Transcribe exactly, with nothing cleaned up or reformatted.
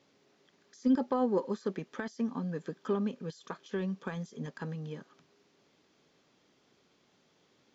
Singapore will also be pressing on with economic restructuring plans in the coming year.